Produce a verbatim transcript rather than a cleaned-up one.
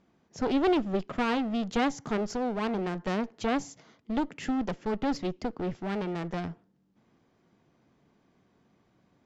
So even if we cry, we just console one another, just look through the photos we took with one another.